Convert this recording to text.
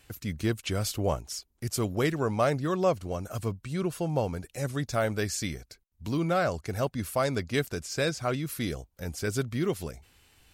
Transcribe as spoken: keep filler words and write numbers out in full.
If you give just once, it's a way to remind your loved one of a beautiful moment every time they see it. Blue Nile can help you find the gift that says how you feel and says it beautifully.